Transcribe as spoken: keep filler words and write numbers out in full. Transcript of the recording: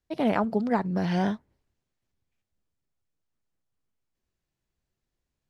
Mấy cái này ông cũng rành mà hả?